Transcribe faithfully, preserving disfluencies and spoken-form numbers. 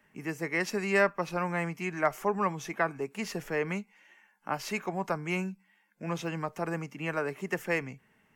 y desde que ese día pasaron a emitir la fórmula musical de Kiss F M, así como también unos años más tarde emitirían la de Hit F M.